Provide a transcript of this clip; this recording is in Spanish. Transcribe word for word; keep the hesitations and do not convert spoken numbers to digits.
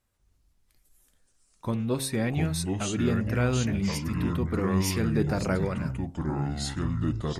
Con doce años habría entrado en el Instituto Provincial de Tarragona.